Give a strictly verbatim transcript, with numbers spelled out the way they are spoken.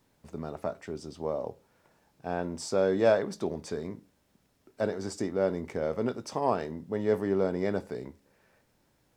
the manufacturers as well. And so, yeah, it was daunting and it was a steep learning curve. And at the time, whenever you're learning anything,